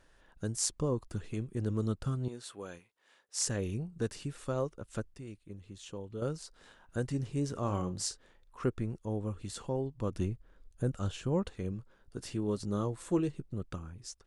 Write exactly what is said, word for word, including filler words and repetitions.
and spoke to him in a monotonous way, saying that he felt a fatigue in his shoulders and in his arms, creeping over his whole body, and assured him that he was now fully hypnotized.